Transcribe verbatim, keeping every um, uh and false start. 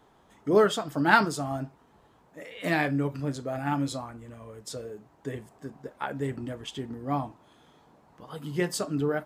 You order something from Amazon, and I have no complaints about Amazon. You know, it's a they've they've never steered me wrong. But like, you get something direct